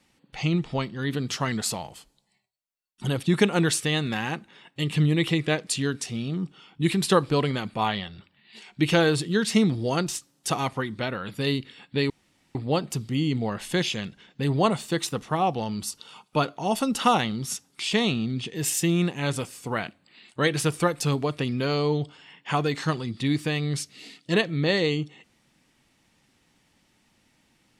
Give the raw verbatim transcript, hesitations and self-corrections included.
pain point you're even trying to solve. And if you can understand that and communicate that to your team, you can start building that buy-in, because your team wants to operate better. They, they want to be more efficient. They want to fix the problems, but oftentimes change is seen as a threat, right? It's a threat to what they know, how they currently do things, and it may